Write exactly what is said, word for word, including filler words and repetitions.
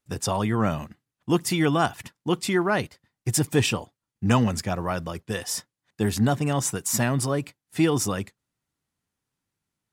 that's all your own. Look to your left. Look to your right. It's official. No one's got a ride like this. There's nothing else that sounds like, feels like,